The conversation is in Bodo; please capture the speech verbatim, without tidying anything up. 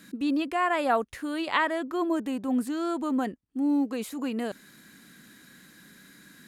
बिनि गारायाव थै आरो गोमोदै दंजोबोमोन, मुगै सुगैनो।